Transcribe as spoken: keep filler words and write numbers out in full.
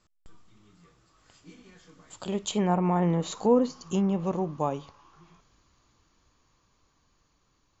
включи нормальную скорость и не вырубай